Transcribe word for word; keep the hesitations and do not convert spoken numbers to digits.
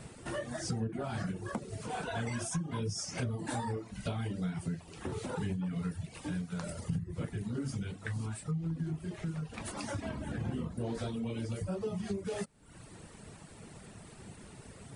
So we're driving, and we see this, and I'm, I'm dying laughing, me and the owner, and uh, fucking losing it. I'm like, I'm gonna get a picture. And he rolls down the window, he's like, I love you, guys.